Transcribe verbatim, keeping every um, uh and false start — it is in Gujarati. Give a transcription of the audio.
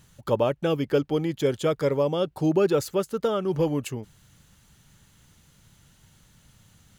કબાટના વિકલ્પોની ચર્ચા કરવામાં ખૂબ જ અસ્વસ્થતા અનુભવું છું.